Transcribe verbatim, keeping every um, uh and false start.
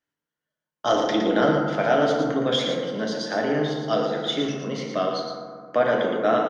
El Tribunal farà les comprovacions necessàries als arxius municipals per atorgar